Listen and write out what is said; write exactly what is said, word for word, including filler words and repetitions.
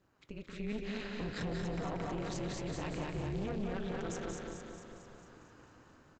Gefühl und können aber dir sehr, sehr sagen, wie wir das